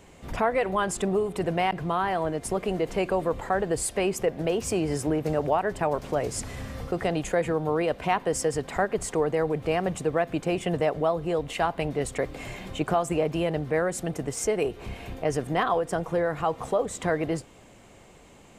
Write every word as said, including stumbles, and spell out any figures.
Target wants to move to the Mag Mile, and it's looking to take over part of the space that Macy's is leaving at Water Tower Place. Cook County Treasurer Maria Pappas says a Target store there would damage the reputation of that well-heeled shopping district. She calls the idea an embarrassment to the city. As of now, it's unclear how close Target is